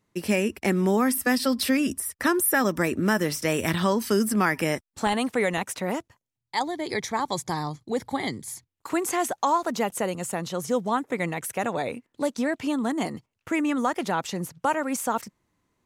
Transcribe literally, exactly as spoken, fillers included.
cake, and more special treats. Come celebrate Mother's Day at Whole Foods Market. Planning for your next trip? Elevate your travel style with Quince. Quince has all the jet-setting essentials you'll want for your next getaway, like European linen, premium luggage options, buttery soft...